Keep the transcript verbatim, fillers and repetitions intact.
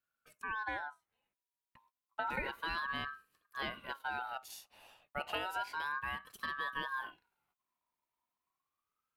The transition